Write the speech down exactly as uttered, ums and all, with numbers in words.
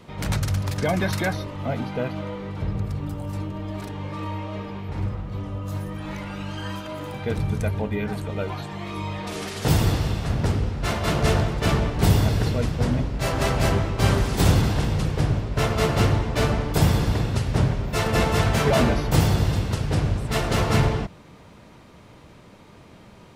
Behind us, Jess. Right, he's dead. Goes to the dead body here, he's got loads. Right, this way for me. Behind us.